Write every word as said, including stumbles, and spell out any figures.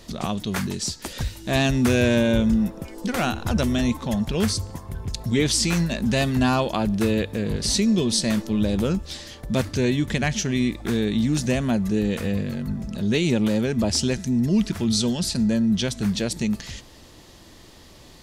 out of this. And um, there are other many controls. We have seen them now at the uh, single sample level, but uh, you can actually uh, use them at the uh, layer level by selecting multiple zones and then just adjusting